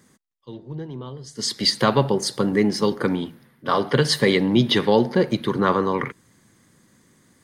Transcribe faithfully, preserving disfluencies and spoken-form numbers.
Algun animal es despistava pels pendents del camí; d'altres feien mitja volta i tornaven al riu.